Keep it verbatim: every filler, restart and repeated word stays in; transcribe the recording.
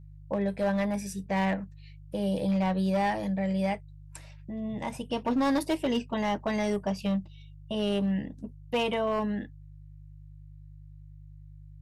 o lo que van a necesitar eh, en la vida en realidad. Mm, así que pues no, no estoy feliz con la, con la educación, eh, pero